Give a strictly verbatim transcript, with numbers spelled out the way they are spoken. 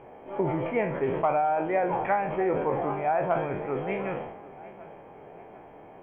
suficientes para darle alcance de oportunidades a nuestros niños